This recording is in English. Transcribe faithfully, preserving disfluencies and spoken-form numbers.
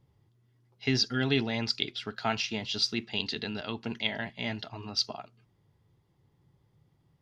His early landscapes were conscientiously painted in the open air and on the spot.